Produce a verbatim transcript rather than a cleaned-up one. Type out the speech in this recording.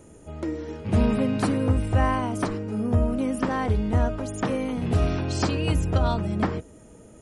Moving too fast, moon is lighting up her skin. She's falling